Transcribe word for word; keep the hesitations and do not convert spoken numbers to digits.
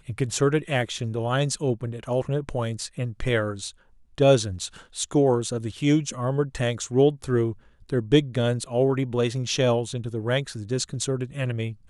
In concerted action, the lines opened at alternate points in pairs. Dozens, scores of the huge armored tanks rolled through, their big guns already blazing shells into the ranks of the disconcerted enemy.